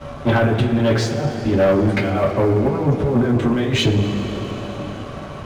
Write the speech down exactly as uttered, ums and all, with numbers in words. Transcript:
how to do the next step. You know, we've got a world full of information